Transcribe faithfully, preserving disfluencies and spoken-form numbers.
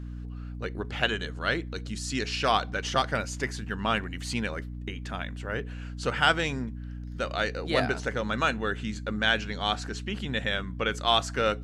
like repetitive, right? Like you see a shot, that shot kind of sticks in your mind when you've seen it like eight times, right? So having the I, yeah. one bit stuck out in my mind where he's imagining Asuka speaking to him, but it's Asuka